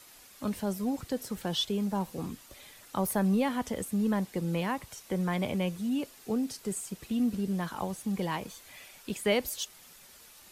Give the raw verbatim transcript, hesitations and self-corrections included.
und versuchte zu verstehen, warum. Außer mir hatte es niemand gemerkt, denn meine Energie und Disziplin blieben nach außen gleich. Ich selbst